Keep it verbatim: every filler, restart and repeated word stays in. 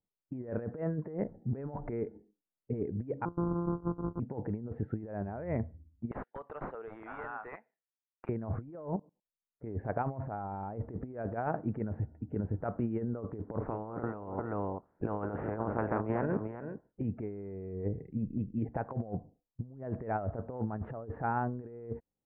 y de repente vemos que eh, vi a un tipo queriéndose subir a la nave y es otro sobreviviente que nos vio, que sacamos a este pibe acá y que nos y que nos está pidiendo que por favor lo lo lo, lo llevemos al camión y que y, y, y está como muy alterado, está todo manchado de sangre